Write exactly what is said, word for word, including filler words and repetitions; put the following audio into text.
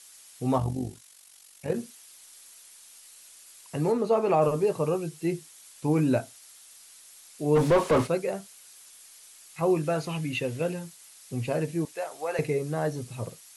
ومهجور. حلو. المهم صاحب العربيه قررت ايه، تقول لا وتبطل فجاه. حاول بقى صاحبي يشغلها ومش عارف ايه وبتاع، ولا كانها عايزه تتحرك.